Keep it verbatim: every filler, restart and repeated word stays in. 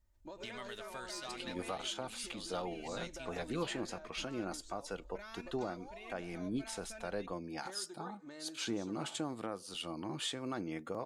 W warszawski zaułek pojawiło się zaproszenie na spacer pod tytułem „Tajemnice Starego Miasta”. Z przyjemnością wraz z żoną się na niego